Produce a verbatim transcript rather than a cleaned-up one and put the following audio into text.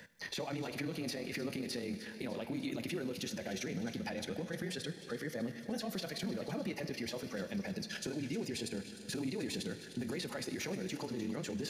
So, I mean, like, if you're looking and saying, if you're looking and saying, you know, like, we, like, if you were to look just at that guy's dream, and like, give a pat answer, like, well, pray for your sister, pray for your family. Well, that's all for stuff externally. Like, well, how about be attentive to yourself in prayer and repentance, so that when you deal with your sister, so that when you deal with your sister, the grace of Christ that you're showing her, that you cultivated in your own soul, this